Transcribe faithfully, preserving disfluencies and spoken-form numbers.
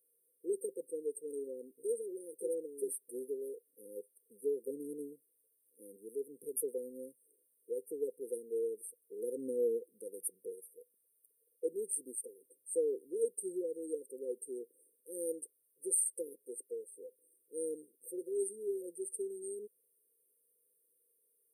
Look up Agenda twenty-one. There's a lot going on. Just Google it. Uh, if you're a gun owner and you live in Pennsylvania, write your representatives, let them know that it's bullshit. It needs to be stopped. So write to whoever you have to write to, and just stop this bullshit. Um, for those of you who are just tuning in,